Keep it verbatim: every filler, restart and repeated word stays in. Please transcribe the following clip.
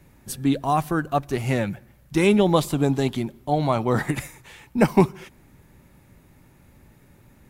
be offered up to him. Daniel must have been thinking, oh my word, no.